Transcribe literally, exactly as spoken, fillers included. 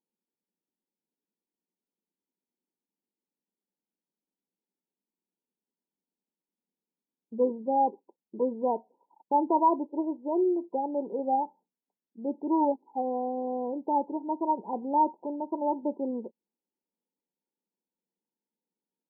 بالظبط، بالظبط. فانت بقى بتروح الجيم بتعمل ايه بقى؟ بتروح آه انت هتروح مثلا قبلها تكون مثلا وجبة.